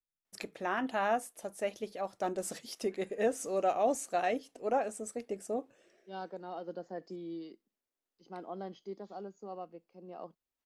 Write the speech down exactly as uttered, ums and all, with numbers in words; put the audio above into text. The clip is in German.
geplant hast, tatsächlich auch dann das Richtige ist oder ausreicht, oder? Ist das richtig so? Ja, genau, also dass halt die, ich meine, online steht das alles so, aber wir kennen ja auch